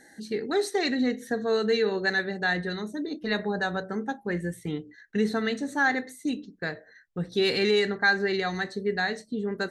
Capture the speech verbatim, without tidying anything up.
Eu gostei do jeito que você falou do yoga, na verdade. Eu não sabia que ele abordava tanta coisa assim, principalmente essa área psíquica, porque ele, no caso, ele é uma atividade que junta